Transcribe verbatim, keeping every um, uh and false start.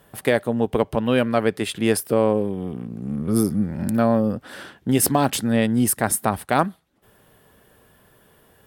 jaką mu proponują, nawet jeśli jest to no, niesmaczna, niska stawka.